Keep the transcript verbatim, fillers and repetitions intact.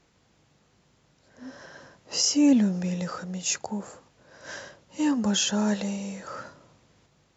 все любили хомячков и обожали их